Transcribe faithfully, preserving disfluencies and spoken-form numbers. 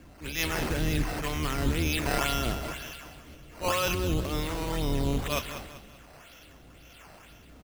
لم شهدتم علينا قالوا أنطقنا